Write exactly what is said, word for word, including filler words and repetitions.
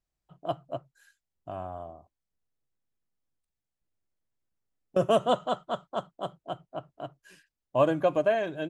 हाँ। और इनका पता है